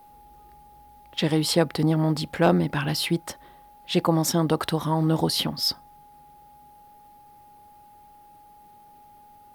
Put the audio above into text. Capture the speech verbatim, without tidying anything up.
J'ai réussi à obtenir mon diplôme et par la suite, j'ai commencé un doctorat en neurosciences.